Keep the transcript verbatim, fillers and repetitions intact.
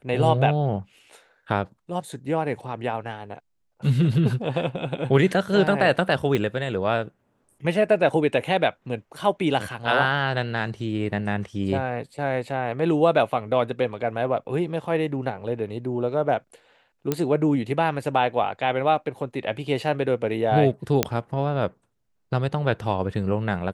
ในอ๋รอบแบบอครับ รอบสุดยอดในความยาวนานอะ โอ้นี่ก็ ใช่คือตั้งแต่ตั้งแต่โควิดเลยปะเนี่ยหรือว่าไม่ใช่ตั้งแต่โควิดแต่แค่แบบเหมือนเข้าปีละครั้งอ่าแล้วอะ นานๆทีนานๆทีใช่ใช่ใช่ไม่รู้ว่าแบบฝั่งดอนจะเป็นเหมือนกันไหมแบบเฮ้ยไม่ค่อยได้ดูหนังเลยเดี๋ยวนี้ดูแล้วก็แบบรู้สึกว่าดูอยู่ที่บ้านมันสบายกว่ากลายเป็นว่าเป็นคนติดแอปพลิเคชันไปโดยปริยายถูกถูกครับเพราะว่าแบบเราไม่ต้องแบบถ่อไปถึงโรงหนังแล้ว